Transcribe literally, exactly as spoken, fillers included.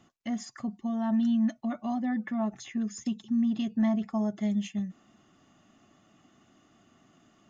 scopolamine or other drugs should seek immediate medical attention.